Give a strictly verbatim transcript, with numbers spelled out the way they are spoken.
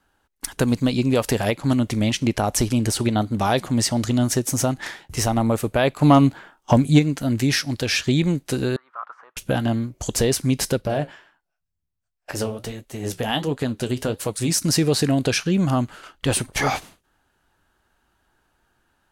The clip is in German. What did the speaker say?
damit wir irgendwie auf die Reihe kommen und die Menschen, die tatsächlich in der sogenannten Wahlkommission drinnen sitzen sind, die sind einmal vorbeikommen, haben irgendeinen Wisch unterschrieben. Ich war da selbst bei einem Prozess mit dabei. Also das ist beeindruckend. Der Richter hat gefragt, wissen Sie, was Sie da unterschrieben haben? Der sagt, ja,